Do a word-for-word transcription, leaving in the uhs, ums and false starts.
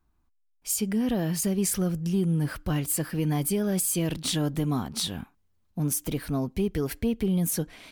Сигара зависла в длинных пальцах винодела Серджио де Маджо. Он стряхнул пепел в пепельницу